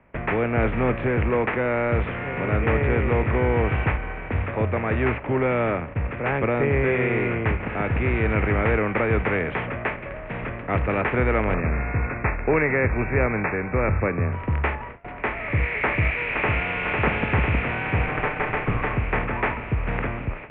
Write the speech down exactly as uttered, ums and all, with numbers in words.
Buenas noches, locas. Buenas noches, locos. J mayúscula. Frante. Aquí en el Rimadero, en Radio tres. Hasta las tres de la mañana. Única y exclusivamente en toda España.